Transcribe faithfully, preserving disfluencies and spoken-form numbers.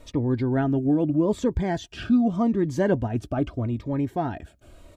Storage around the world will surpass two hundred zettabytes by twenty twenty-five.